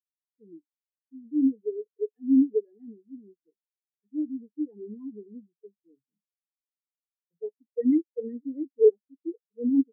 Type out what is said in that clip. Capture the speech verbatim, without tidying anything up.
Tenez, si vous aimez de rester animé de la même volonté, réhabilitez la mémoire de lui du quelque chose. Sa petite planète, son intérêt pour la photo remonte